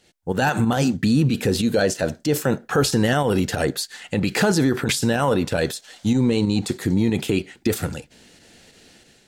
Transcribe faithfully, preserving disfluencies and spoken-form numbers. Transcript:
Well, that might be because you guys have different personality types. And because of your personality types, you may need to communicate differently.